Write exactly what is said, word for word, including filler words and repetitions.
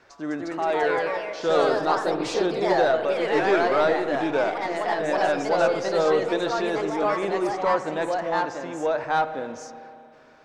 through entire shows. Not saying we should do that, but we do, right? We do that. And, and one episode finishes, and you immediately start the next one to see what happens.